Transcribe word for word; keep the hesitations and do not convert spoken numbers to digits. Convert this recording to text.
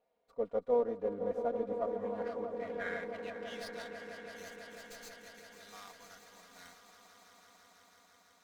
ascoltatori del messaggio di Fabio Megnasciutti, il vignettista.